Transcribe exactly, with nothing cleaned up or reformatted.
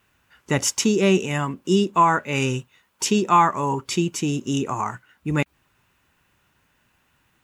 That's T A M E R A T R O T T E R. You may